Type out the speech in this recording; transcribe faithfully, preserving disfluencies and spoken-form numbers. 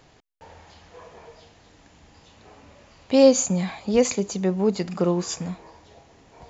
песня если тебе будет грустно